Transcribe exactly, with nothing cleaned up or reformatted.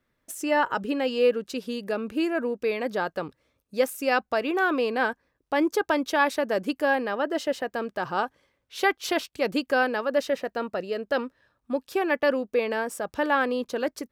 तस्य अभिनये रुचिः गम्भीररूपेण जातम्, यस्य परिणामेन पञ्चपञ्चाशदधिक नवदशशतं तः षट्षष्ट्यधिक नवदशशतं पर्यन्तं मुख्यनटरूपेण सफलानि चलच्चित्राणि